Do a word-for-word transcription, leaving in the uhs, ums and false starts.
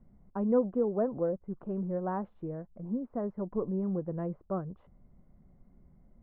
I know Gil Wentworth, who came here last year, and he says he'll put me in with a nice bunch.